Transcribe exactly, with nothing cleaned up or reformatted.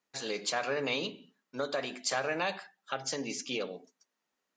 Ikasle txarrenei notarik txarrenak jartzen dizkiegu.